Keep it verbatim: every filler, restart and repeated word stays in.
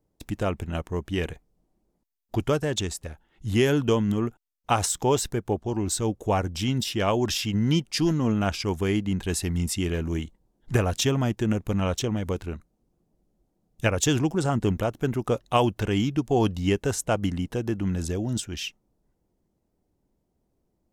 spital prin apropiere. Cu toate acestea, El, Domnul, a scos pe poporul său cu argint și aur și niciunul n-a șovăit dintre semințiile lui, de la cel mai tânăr până la cel mai bătrân. Iar acest lucru s-a întâmplat pentru că au trăit după o dietă stabilită de Dumnezeu însuși.